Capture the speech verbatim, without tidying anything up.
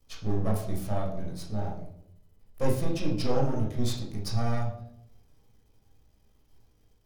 were roughly five minutes long. They featured John on acoustic guitar,